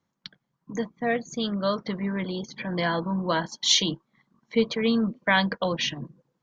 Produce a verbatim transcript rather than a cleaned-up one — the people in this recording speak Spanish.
The third single to be released from the album was "She", featuring Frank Ocean.